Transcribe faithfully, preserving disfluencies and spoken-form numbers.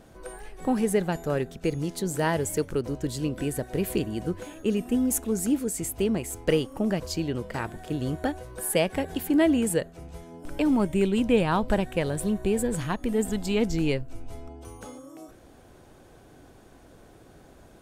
Com reservatório que permite usar o seu produto de limpeza preferido, ele tem um exclusivo sistema spray com gatilho no cabo que limpa, seca e finaliza. É um modelo ideal para aquelas limpezas rápidas do dia a dia.